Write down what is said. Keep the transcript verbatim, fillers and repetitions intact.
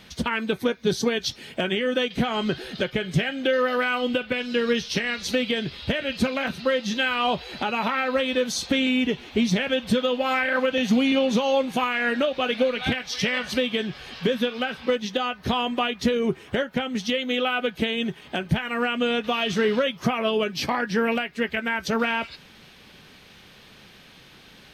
Time to flip the switch, and here they come. The contender around the bender is Chance Vigen, headed to Lethbridge now at a high rate of speed. He's headed to the wire with his wheels on fire. Nobody go to catch Chance Vigen. Visit Lethbridge dot com by two. Here comes Jamie Labacane and Panorama Advisory, Ray Crollo and Charger Electric, and that's a wrap.